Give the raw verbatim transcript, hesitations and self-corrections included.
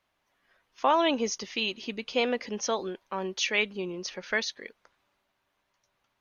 Following his defeat, he became a consultant on trade unions for FirstGroup.